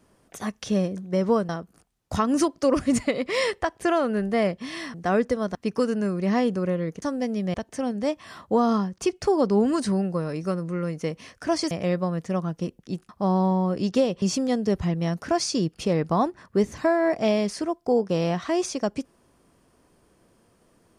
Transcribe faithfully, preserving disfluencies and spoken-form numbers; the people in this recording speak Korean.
딱히 매번 나 광속도로 이제 딱 틀어놓는데 나올 때마다 믿고 듣는 우리 하이 노래를 이렇게 선배님의 딱 틀었는데 와 팁토가 너무 좋은 거예요. 이거는 물론 이제 크러쉬 앨범에 들어가게 어 이게 이십 년도에 발매한 크러쉬 이피 앨범 With Her의 수록곡에 하이 씨가 피